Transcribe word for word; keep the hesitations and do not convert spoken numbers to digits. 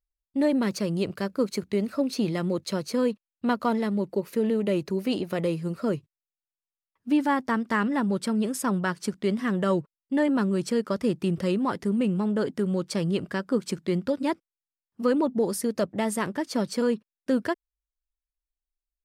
nơi mà trải nghiệm cá cược trực tuyến không chỉ là một trò chơi mà còn là một cuộc phiêu lưu đầy thú vị và đầy hứng khởi. Viva tám mươi tám là một trong những sòng bạc trực tuyến hàng đầu, nơi mà người chơi có thể tìm thấy mọi thứ mình mong đợi từ một trải nghiệm cá cược trực tuyến tốt nhất. Với một bộ sưu tập đa dạng các trò chơi, từ các